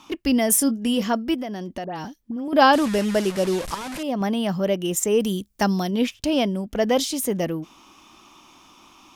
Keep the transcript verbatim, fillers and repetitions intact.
ತೀರ್ಪಿನ ಸುದ್ದಿ ಹಬ್ಬಿದ ನಂತರ ನೂರಾರು ಬೆಂಬಲಿಗರು ಆಕೆಯ ಮನೆಯ ಹೊರಗೆ ಸೇರಿ ತಮ್ಮ ನಿಷ್ಠೆಯನ್ನು ಪ್ರದರ್ಶಿಸಿದರು.